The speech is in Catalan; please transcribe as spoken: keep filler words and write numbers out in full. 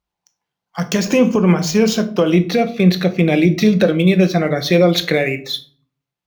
Aquesta informació s'actualitza fins que finalitzi el termini de generació dels crèdits.